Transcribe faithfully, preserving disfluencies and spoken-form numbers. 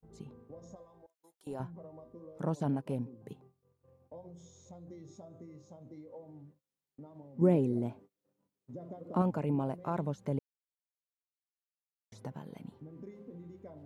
Lukija Rosanna Kemppi. Raille. Ankarimmalle arvostelijaystävälleni.